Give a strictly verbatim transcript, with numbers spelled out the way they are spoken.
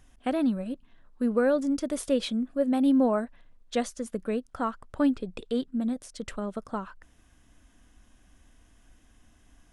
At any rate, we whirled into the station with many more, just as the great clock pointed to eight minutes to twelve o'clock.